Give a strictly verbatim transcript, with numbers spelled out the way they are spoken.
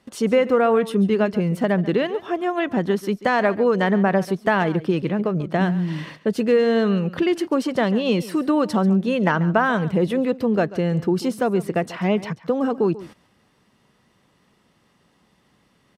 집에 돌아올 준비가 된 사람들은 환영을 받을 수 있다라고 나는 말할 수 있다 이렇게 얘기를 한 겁니다. 음. 지금 클리치코 시장이 수도, 전기, 난방, 대중교통 같은 도시 서비스가 잘 작동하고 있다.